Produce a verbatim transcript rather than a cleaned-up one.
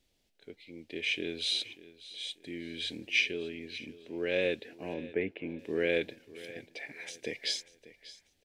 cooking dishes, stews and chilies and bread. Oh, baking bread. Fantastic.